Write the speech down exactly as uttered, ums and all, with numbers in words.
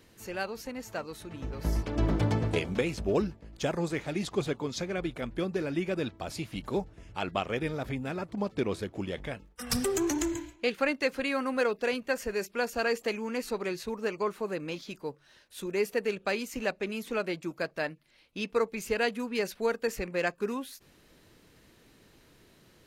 Cancelados en Estados Unidos. En béisbol, Charros de Jalisco se consagra bicampeón de la Liga del Pacífico al barrer en la final a Tomateros de Culiacán. El Frente Frío número treinta se desplazará este lunes sobre el sur del Golfo de México, sureste del país y la península de Yucatán, y propiciará lluvias fuertes en Veracruz,